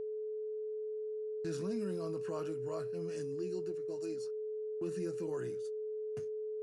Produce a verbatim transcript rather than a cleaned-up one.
His lingering on the project brought him in legal difficulties with the authorities.